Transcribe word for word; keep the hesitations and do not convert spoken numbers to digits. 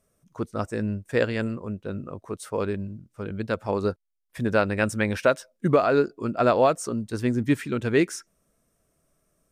kurz nach den Ferien und dann auch kurz vor den, vor den Winterpause findet da eine ganze Menge statt. Überall und allerorts und deswegen sind wir viel unterwegs.